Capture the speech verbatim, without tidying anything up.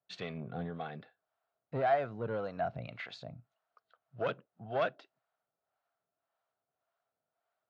interesting on your mind? Yeah, I have literally nothing interesting. What what